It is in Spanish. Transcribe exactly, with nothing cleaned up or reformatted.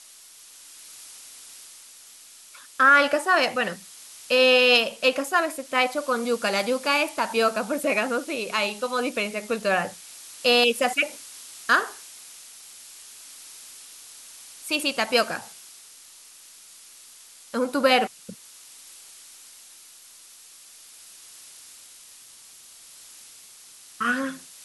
Ah, el casabe, bueno, eh, el casabe se está hecho con yuca. La yuca es tapioca, por si acaso, sí, hay como diferencia cultural. Eh, se hace, ah, sí, sí, tapioca. Es un tubérculo. Ah.